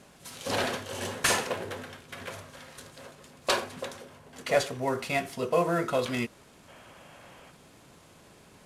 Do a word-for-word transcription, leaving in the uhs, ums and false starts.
The caster board can't flip over and cause me